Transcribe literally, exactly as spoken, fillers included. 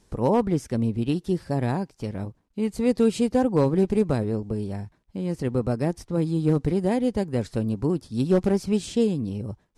проблесками великих характеров и цветущей торговли, прибавил бы я, если бы богатство ее придали тогда что-нибудь ее просвещению,